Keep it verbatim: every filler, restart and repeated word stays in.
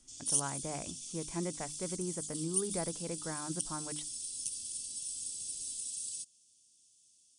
On July Day, he attended festivities at the newly dedicated grounds upon which